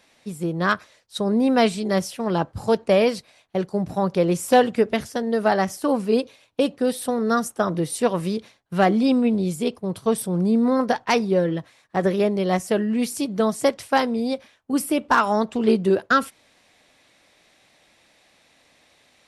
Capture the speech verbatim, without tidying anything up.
Zéna, son imagination la protège. Elle comprend qu'elle est seule, que personne ne va la sauver et que son instinct de survie va l'immuniser contre son immonde aïeul. Adrienne est la seule lucide dans cette famille où ses parents, tous les deux infirmiers,